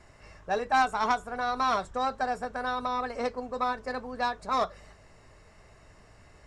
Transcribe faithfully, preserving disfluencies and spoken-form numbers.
Lalita Sahasranama अष्टोत्तर शतनामावली कुंकुमार्चन पूजाक्षम